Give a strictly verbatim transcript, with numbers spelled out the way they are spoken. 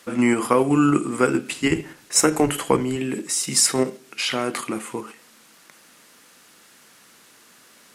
Avenue Raoul Vadepied, cinquante-trois mille six cents Châtres-la-Forêt